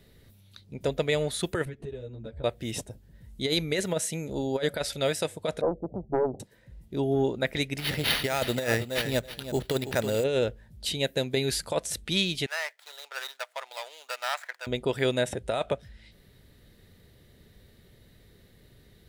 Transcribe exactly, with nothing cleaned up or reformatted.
Então também é um super veterano daquela pista. E aí mesmo assim, o Hélio Castro Neves só ficou atrás dos dois. O, naquele grid recheado, né? né? Tinha, tinha o Tony Kanaan, tinha também o Scott Speed, né? Quem lembra dele da Fórmula um, da NASCAR, também correu nessa etapa.